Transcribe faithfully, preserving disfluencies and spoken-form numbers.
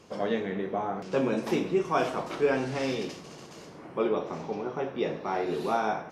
เขายังไงได้บ้างแต่เหมือนสิ่งที่คอยขับเคลื่อนให้บริบทสังคมค่อยๆเปลี่ยนไปหรือว่า